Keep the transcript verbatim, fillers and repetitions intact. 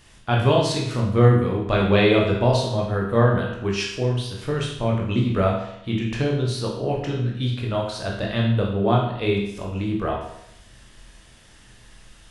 Advancing from Virgo by way of the bosom of her garment, which forms the first part of Libra, he determines the autumn equinox at the end of one eighth of Libra.